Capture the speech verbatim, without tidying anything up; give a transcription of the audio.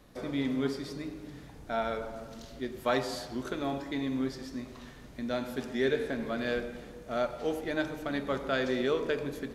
Nie emosies nie. Uh dit wys hoegenaamd geen emosies nie en dan verdediging wanneer uh of enige van die partye die hele tyd moet